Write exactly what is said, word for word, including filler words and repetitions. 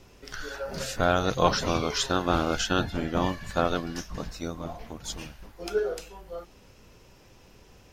فرق آشنا داشتن و نداشتن تو ایران فرق بین کاتیا و پرسونه.